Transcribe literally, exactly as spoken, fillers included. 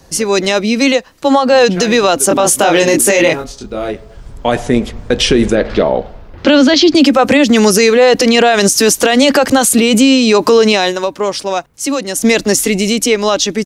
Сегодня объявили, помогают добиваться поставленной цели. Правозащитники по-прежнему заявляют о неравенстве в стране как наследии ее колониального прошлого. Сегодня смертность среди детей младше пяти